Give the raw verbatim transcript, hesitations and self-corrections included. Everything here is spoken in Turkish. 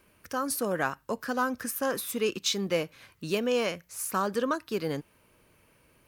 sonra o kalan kısa süre içinde yemeğe saldırmak yerine